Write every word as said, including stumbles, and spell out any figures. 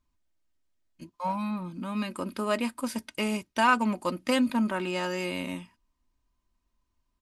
No, no, me contó varias cosas. Eh, estaba como contento en realidad de...